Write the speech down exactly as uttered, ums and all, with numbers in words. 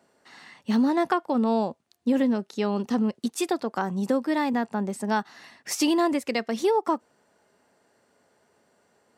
山中湖の夜の気温多分いちどとかにどぐらいだったんですが、不思議なんですけどやっぱ火をか